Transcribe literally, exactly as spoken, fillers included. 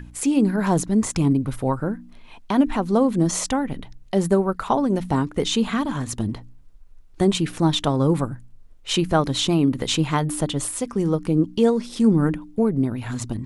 Seeing her husband standing before her, Anna Pavlovna started, as though recalling the fact that she had a husband. Then she flushed all over. She felt ashamed that she had such a sickly-looking, ill-humored, ordinary husband.